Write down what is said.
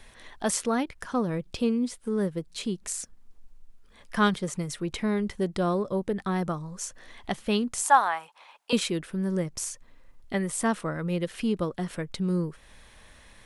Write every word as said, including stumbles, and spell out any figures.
A slight color tinged the livid cheeks. Consciousness returned to the dull, open eyeballs. A faint sigh issued from the lips, and the sufferer made a feeble effort to move.